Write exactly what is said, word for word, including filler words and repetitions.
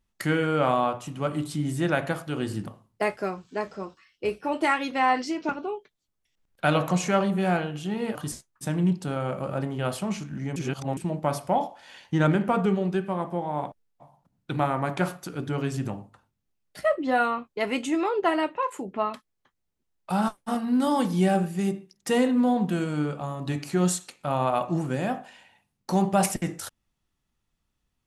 que euh, tu dois utiliser la carte de résident. D'accord, d'accord. Et quand tu es arrivé à Alger, pardon? Alors, quand je suis arrivé à Alger, après cinq minutes euh, à l'immigration, je lui ai j'ai rendu mon passeport. Il n'a même pas demandé par rapport à ma, ma carte de résident. Très bien. Il y avait du monde à la P A F ou pas? Ah ah non, il y avait tellement de, euh, de kiosques euh, ouverts qu'on passait